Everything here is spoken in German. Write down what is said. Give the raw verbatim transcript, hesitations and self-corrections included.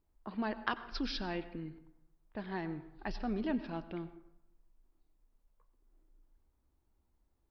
auch mal abzuschalten daheim als Familienvater.